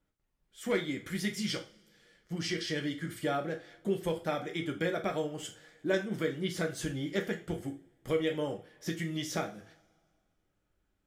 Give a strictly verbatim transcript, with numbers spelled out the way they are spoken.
Soyez plus exigeants. Vous cherchez un véhicule fiable, confortable et de belle apparence. La nouvelle Nissan Sunny est faite pour vous. Premièrement, c'est une Nissan